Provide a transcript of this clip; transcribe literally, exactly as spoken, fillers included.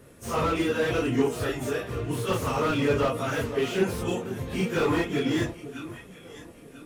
सहारा लिया जाएगा तो योग साइंस है, उसका सहारा लिया जाता है पेशेंट्स को ठीक करने के लिए।